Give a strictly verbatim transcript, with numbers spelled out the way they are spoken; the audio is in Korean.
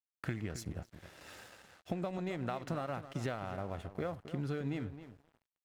글귀였습니다. 홍당무님, 나부터 나를 아끼자라고 하셨고요. 김소연님,